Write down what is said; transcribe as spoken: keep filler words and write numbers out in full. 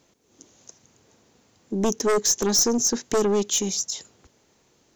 битва экстрасенсов первая часть